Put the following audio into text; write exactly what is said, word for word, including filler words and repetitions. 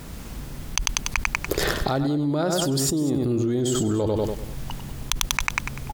Ali mas susi nzui su lo.